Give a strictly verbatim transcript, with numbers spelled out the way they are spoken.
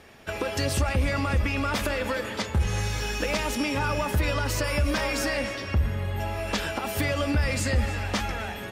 But this right here might be my favorite. They ask me how I feel, I say amazing. I feel amazing.